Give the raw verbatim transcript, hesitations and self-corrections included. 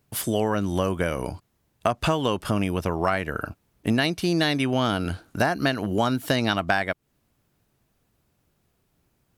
Florin logo, a polo pony with a rider. In nineteen ninety-one, that meant one thing on a bag of